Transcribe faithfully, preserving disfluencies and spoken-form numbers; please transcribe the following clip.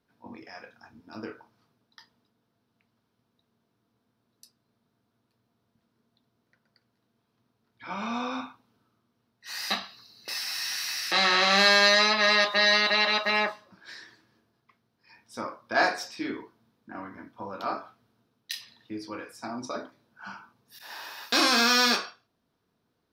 when we added another one. So that's two. Now we can pull it up. Here's what it sounds like.